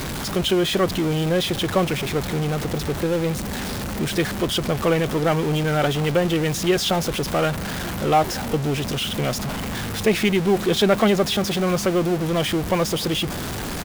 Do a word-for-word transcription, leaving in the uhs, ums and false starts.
skończyły środki unijne, czy kończą się środki unijne na tę perspektywę, więc już tych potrzeb na kolejne programy unijne na razie nie będzie, więc jest szansa przez parę lat oddłużyć troszeczkę miasto. W tej chwili dług, jeszcze na koniec dwa tysiące siedemnastego dług wynosił ponad sto czterdzieści